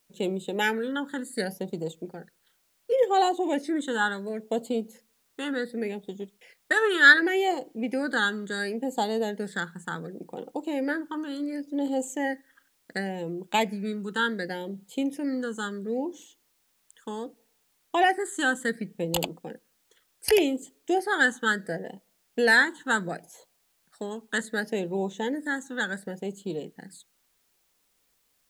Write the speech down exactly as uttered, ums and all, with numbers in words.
که میشه. معمولا هم خیلی سیاه‌سفیدش میکنن. این حالت رو با چی میشه در آورد؟ با تیتر. من بهتون بگم چجوری. ببینید الان من یه ویدیو دارم اینجا، این پسره داره دو شاخه سواری میکنه. اوکی، من میخوام این یه دونه حس قدیمی بودن بدم. تینت رو میندازم روش. خب حالت سیاه‌سفید پیدا میکنه. تینت دو تا قسمت داره، بلک و وایت. خب قسمت های روشن تصویر و قسمت های تیره تصویر.